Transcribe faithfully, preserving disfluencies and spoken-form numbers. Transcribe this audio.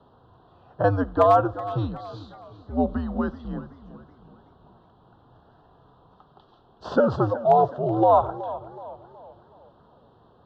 and the God of peace will be with you. It says an awful lot